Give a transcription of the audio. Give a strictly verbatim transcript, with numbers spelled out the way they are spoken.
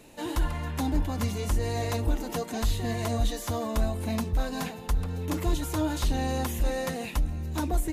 Também podes dizer, guarda teu cachê, hoje sou eu quem paga, porque hoje sou a chefe. A bossa